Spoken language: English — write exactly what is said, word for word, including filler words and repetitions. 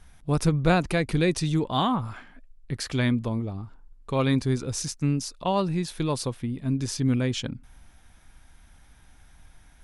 "What a bad calculator you are!" exclaimed Danglars, calling to his assistance all his philosophy and dissimulation.